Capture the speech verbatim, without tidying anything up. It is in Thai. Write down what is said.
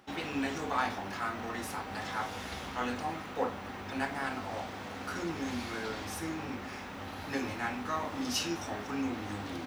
เป็นนโยบายของทางบริษัทนะครับเราเลยต้องปลดพนักงานออกครึ่งหนึ่งเลยซึ่งหนึ่งในนั้นก็มีชื่อของคุณหนุ่มอยู่